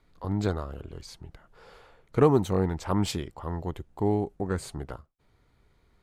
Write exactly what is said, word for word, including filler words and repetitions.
언제나 열려 있습니다. 그러면 저희는 잠시 광고 듣고 오겠습니다.